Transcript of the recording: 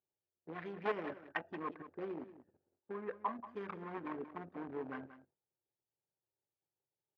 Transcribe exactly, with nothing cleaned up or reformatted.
La rivière Achimoploquet coule entièrement dans le canton d'Aubin.